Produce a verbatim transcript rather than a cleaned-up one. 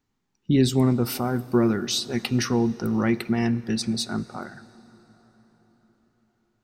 He is one of the five brothers that controlled the Reichmann business empire.